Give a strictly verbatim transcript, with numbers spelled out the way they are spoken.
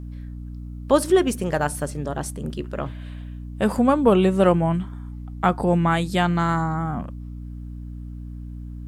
Πώς βλέπεις την κατάσταση τώρα στην Κύπρο? Έχουμε πολύ δρόμο ακόμα για να